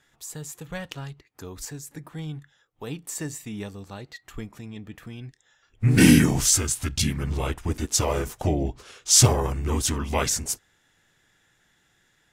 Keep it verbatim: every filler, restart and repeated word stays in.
Says the red light, go says the green. Wait says the yellow light, twinkling in between. Kneel says the demon light with its eye of coal. Sauron knows your license.